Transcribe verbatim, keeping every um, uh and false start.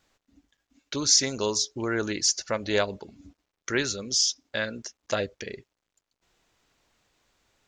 Two singles were released from the album: "Prisms" and "Taipei".